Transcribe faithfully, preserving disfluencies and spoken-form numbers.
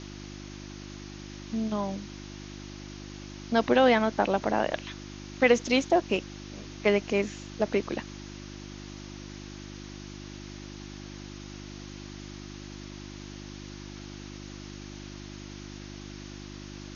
No, no, pero voy a anotarla para verla. ¿Pero es triste o qué? ¿Qué ¿De qué es la película?